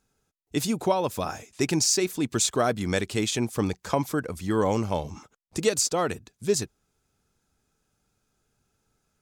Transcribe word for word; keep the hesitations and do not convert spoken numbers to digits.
If you qualify, they can safely prescribe you medication from the comfort of your own home. To get started, visit